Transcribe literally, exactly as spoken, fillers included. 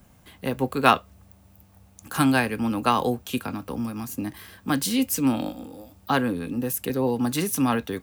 えー、僕が考えるものが大きいかなと思いますね。まあ、事実もあるんですけど、まあ、事実もあるという